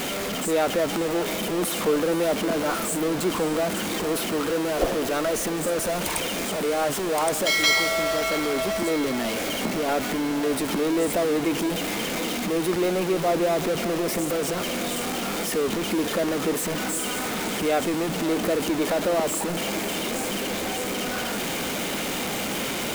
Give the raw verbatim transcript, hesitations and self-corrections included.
तो यहाँ पे अपने को उस फोल्डर में अपना म्यूजिक होगा, तो उस फोल्डर में आपको जाना है सिंपल सा, और यहाँ से वहाँ से अपने को सिंपल सा म्यूजिक ले लेना है। तो यहाँ पे म्यूजिक ले लेता हूँ। ये देखिए म्यूजिक लेने के बाद यहाँ पे अपने को सिंपल सा सेव पे क्लिक करना फिर से। यहाँ पे मैं प्ले करके दिखाता हूँ आपको।